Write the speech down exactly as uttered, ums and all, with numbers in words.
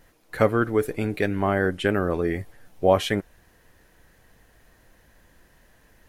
Covered with ink and mire generally, washing